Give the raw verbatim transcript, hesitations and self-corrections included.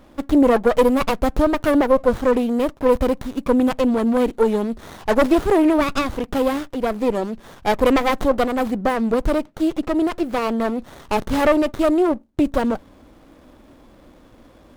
tariki mĩrongo ĩrĩ na ĩtatũ makauma gũkũ bũrũri-inĩ kũrĩ tariki ikũmi na ĩmwe mweri ũyũ gũthiĩ bũrũri-inĩ wa Afrika ya irathĩro kũrĩa magatũngana na Zimbabwe tariki ikũmi na ithano kĩharo-inĩ kĩa New Peter